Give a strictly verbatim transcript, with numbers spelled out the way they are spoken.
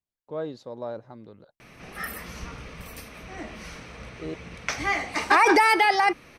كويس والله الحمد لله.